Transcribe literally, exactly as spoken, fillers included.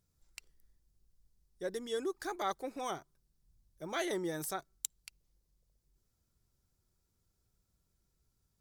Yɛde mmienu ka baako ho a ɛma yɛn mmiɛnsa.